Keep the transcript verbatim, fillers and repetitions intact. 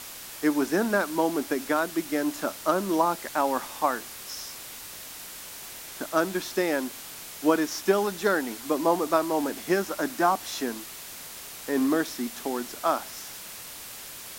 It was in that moment that God began to unlock our hearts, to understand what is still a journey, but moment by moment, his adoption and mercy towards us.